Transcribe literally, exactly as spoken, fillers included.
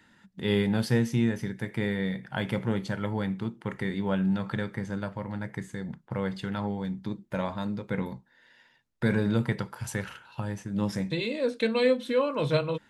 Eh, no sé si decirte que hay que aprovechar la juventud, porque igual no creo que esa es la forma en la que se aproveche una juventud trabajando, pero, pero es lo que toca hacer a veces, no sé. Sí, es que no hay opción, o sea, no.